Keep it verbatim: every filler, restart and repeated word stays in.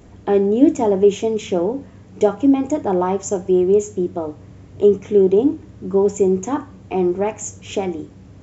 A new television show documented the lives of various people, including Goh Sin Tub and Rex Shelley.